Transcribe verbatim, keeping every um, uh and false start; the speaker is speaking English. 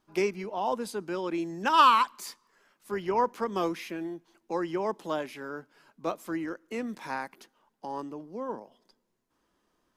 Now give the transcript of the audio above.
gave you all this ability not for your promotion or your pleasure, but for your impact on the world.